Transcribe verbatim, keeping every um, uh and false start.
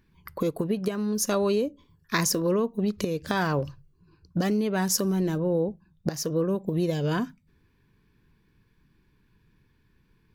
kwe kubijja mu nsawo ye asobole okubiteeka awo banne basoma nabo basobole okubiraba